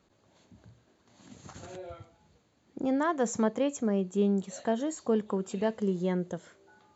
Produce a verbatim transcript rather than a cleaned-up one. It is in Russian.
не надо смотреть мои деньги скажи сколько у тебя клиентов